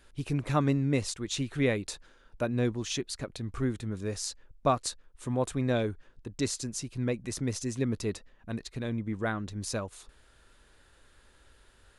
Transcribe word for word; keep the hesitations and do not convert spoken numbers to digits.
He can come in mist which he create. That noble ship's captain proved him of this, but, from what we know, the distance he can make this mist is limited, and it can only be round himself.